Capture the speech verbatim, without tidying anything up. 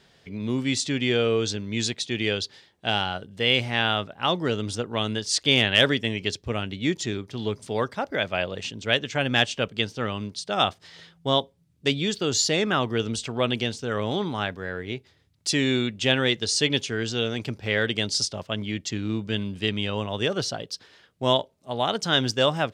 movie studios and music studios, uh, they have algorithms that run that scan everything that gets put onto YouTube to look for copyright violations, right? They're trying to match it up against their own stuff. Well, they use those same algorithms to run against their own library to generate the signatures that are then compared against the stuff on YouTube and Vimeo and all the other sites. Well, a lot of times they'll have